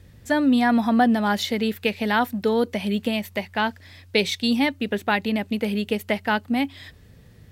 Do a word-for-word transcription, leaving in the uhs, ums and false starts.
मियां मोहम्मद नवाज शरीफ के खिलाफ दो तहरीकें इस्तेहकाक पेश की हैं। पीपल्स पार्टी ने अपनी तहरीक इस्तेहकाक में